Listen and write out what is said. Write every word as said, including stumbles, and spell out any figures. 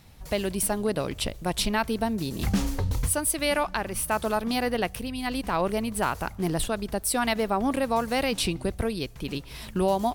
Appello di sangue dolce, vaccinate i bambini. San Severo ha arrestato l'armiere della criminalità organizzata. Nella sua abitazione aveva un revolver e cinque proiettili. L'uomo